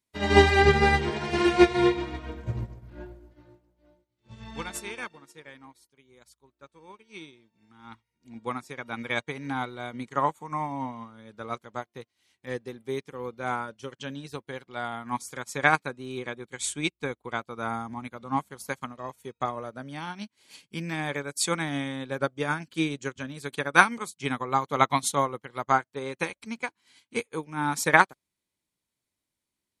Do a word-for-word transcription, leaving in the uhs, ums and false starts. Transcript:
Buonasera, buonasera ai nostri ascoltatori, una, buonasera da Andrea Penna al microfono e dall'altra parte eh, del vetro da Giorgianiso per la nostra serata di Radio tre Suite curata da Monica Donofrio, Stefano Roffi e Paola Damiani. In redazione Leda Bianchi, Giorgianiso, Chiara D'Ambros, Gina Collauto alla console per la parte tecnica e una serata